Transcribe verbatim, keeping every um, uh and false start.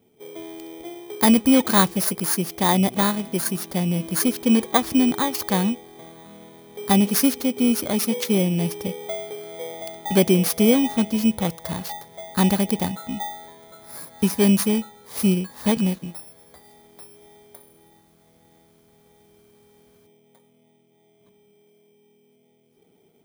Eine biografische Geschichte, eine wahre Geschichte, eine Geschichte mit offenem Ausgang, eine Geschichte, die ich euch erzählen möchte, über die Entstehung von diesem Podcast, andere Gedanken. Ich wünsche viel Vergnügen.